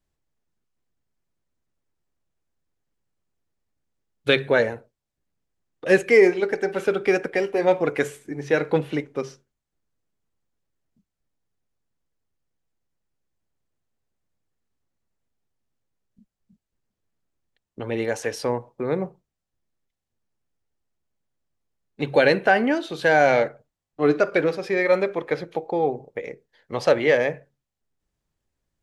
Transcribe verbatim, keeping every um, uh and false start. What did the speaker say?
De cuál. Es que es lo que te empecé, no quería tocar el tema porque es iniciar conflictos. No me digas eso. Pues bueno. ¿Y cuarenta años? O sea, ahorita Perú es así de grande porque hace poco, eh, no sabía, ¿eh?